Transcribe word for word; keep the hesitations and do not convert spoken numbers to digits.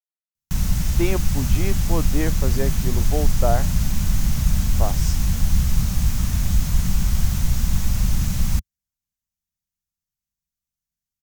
tempo de poder fazer aquilo voltar, faça.